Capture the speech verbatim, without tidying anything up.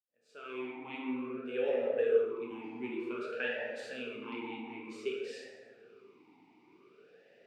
So when the automobile, you know, really first came on the scene in eighteen eighty-six,